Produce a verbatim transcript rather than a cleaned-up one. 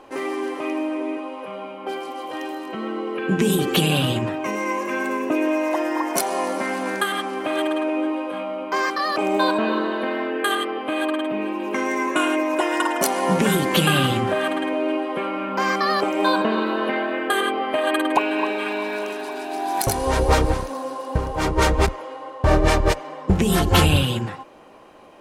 B-Game. B-Game. B-Game.